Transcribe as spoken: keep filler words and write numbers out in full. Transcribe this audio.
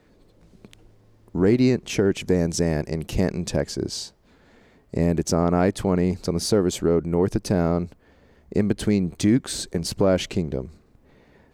Radiant Church Van Zandt in Canton, Texas. And it's on I twenty. It's on the service road north of town, in between Dukes and Splash Kingdom.